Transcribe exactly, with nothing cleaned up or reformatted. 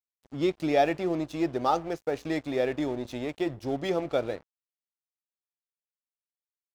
ये क्लियरिटी होनी चाहिए दिमाग में, स्पेशली ये क्लियरिटी होनी चाहिए कि जो भी हम कर रहे हैं